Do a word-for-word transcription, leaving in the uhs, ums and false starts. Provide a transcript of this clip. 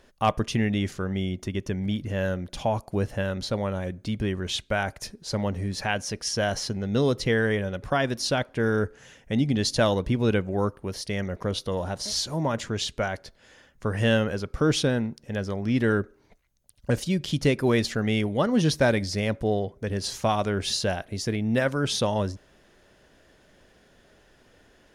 opportunity for me to get to meet him, talk with him, someone I deeply respect, someone who's had success in the military and in the private sector. And you can just tell the people that have worked with Stan McChrystal have so much respect for him as a person and as a leader. A few key takeaways for me. One was just that example that his father set. He said he never saw his